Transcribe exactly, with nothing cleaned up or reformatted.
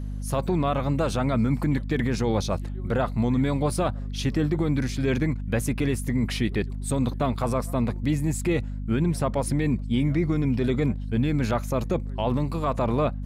Сату нарығында жаңа мүмкіндіктерге жол ашады. Бірақ мұнымен қоса шетелдік өндірушілердің бәсекелестігін күшейтеді. Сондықтан қазақстандық бизнеске өнім сапасы мен еңбек өнімділігін үнемі жақсартып, алдыңғы қатарлы